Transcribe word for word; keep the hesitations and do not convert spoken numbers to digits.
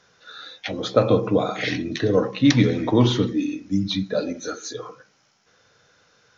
Allo stato attuale l'intero archivio è in corso di digitalizzazione.